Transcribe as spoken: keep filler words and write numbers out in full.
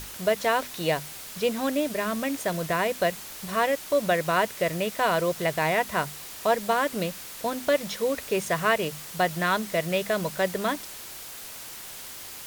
बचाव किया, जिन्होंने ब्राह्मण समुदाय पर भारत को बर्बाद करने का आरोप लगाया था और बाद में उन पर झूठ के सहारे बदनाम करने का मुकदमा